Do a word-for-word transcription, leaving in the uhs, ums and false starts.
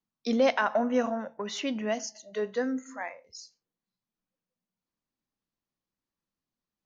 Il est à environ au sud-ouest de Dumfries.